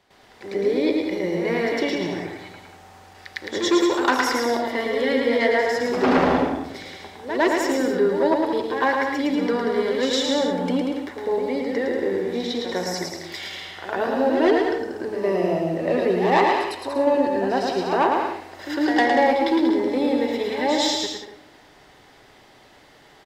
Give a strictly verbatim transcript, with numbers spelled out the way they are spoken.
اللي لا نتيجة معين. نشوفوا أكسيون ثانية هي l'Action de vent. L'action de vent est active dans les régions dites privées de végétation. عموما الرياح تكون نشطة في الأماكن اللي ما فيهاش